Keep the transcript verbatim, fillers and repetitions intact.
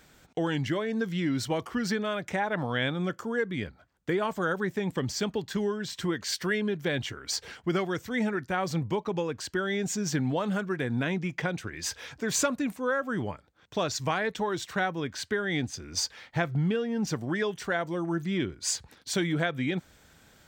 or enjoying the views while cruising on a catamaran in the Caribbean. They offer everything from simple tours to extreme adventures. With over three hundred thousand bookable experiences in one hundred ninety countries, there's something for everyone. Plus, Viator's travel experiences have millions of real traveler reviews, so you have the info